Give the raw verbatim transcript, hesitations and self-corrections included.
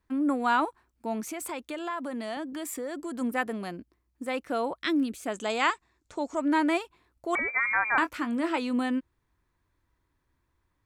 आं न'आव गंसे साइकेल लाबोनो गोसो गुदुं जादोंमोन, जायखौ आंनि फिसाज्लाया थख्रबनानै कलेजाव लाना थांनो हायोमोन।